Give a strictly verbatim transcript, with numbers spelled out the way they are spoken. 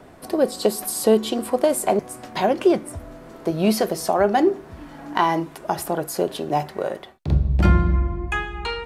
Afterwards, just searching for this, and it's, apparently it's the use of a Saruman, and I started searching that word.